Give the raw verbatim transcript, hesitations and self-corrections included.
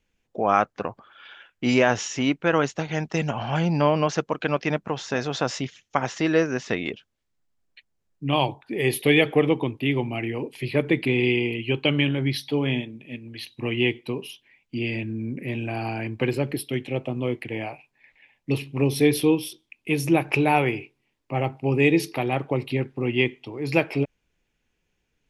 cuatro. Y así, pero esta gente no, ay, no, no sé por qué no tiene procesos así fáciles de seguir. No, estoy de acuerdo contigo, Mario. Fíjate que yo también lo he visto en, en mis proyectos y en, en la empresa que estoy tratando de crear. Los procesos es la clave para poder escalar cualquier proyecto. Es la clave